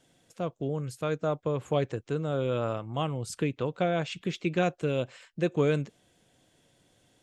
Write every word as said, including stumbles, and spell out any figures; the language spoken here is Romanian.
Asta cu un startup foarte tânăr, Manu Scrito, care a și câștigat de curând